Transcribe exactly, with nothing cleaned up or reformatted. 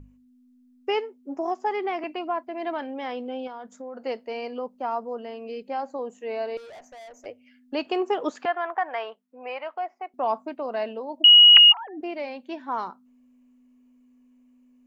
फिर बहुत सारी नेगेटिव बातें मेरे मन में आई, नहीं यार छोड़ देते हैं, लोग क्या बोलेंगे, क्या सोच रहे हैं, अरे ऐसे ऐसे। लेकिन फिर उसके बाद मैंने कहा नहीं, मेरे को इससे प्रॉफिट हो रहा है, लोग भी रहे हैं कि हाँ